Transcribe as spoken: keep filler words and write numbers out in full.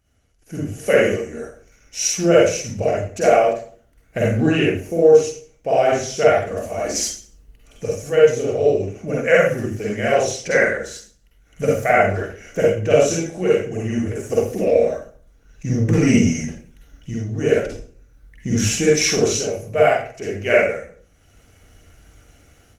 through failure, stretched by doubt, and reinforced by sacrifice. The threads that hold when everything else tears. The fabric that doesn't quit when you hit the floor. You bleed, you rip, you stitch yourself back together.